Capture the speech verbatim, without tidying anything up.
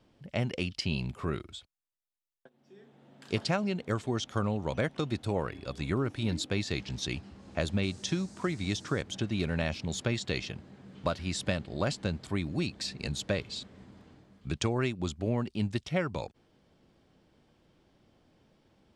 and eighteen crews. Italian Air Force Colonel Roberto Vittori of the European Space Agency has made two previous trips to the International Space Station, but he spent less than three weeks in space. Vittori was born in Viterbo,